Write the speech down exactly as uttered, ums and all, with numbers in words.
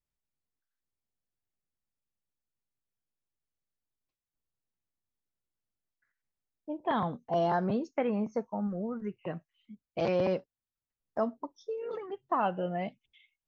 Então, é, a minha experiência com música é, é um pouquinho limitada, né?